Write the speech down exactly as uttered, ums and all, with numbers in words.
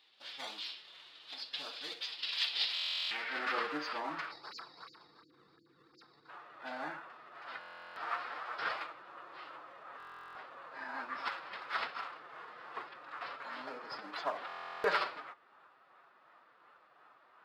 Okay, that's perfect. I'm going to go with this one. Uh, and I'll load this on top.